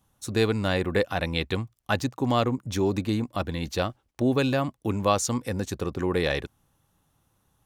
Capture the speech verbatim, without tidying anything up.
സുദേവൻ നായരുടെ അരങ്ങേറ്റം അജിത് കുമാറും ജ്യോതികയും അഭിനയിച്ച പൂവെല്ലാം ഉൻ വാസം എന്ന ചിത്രത്തിലൂടെയായിരുന്നു.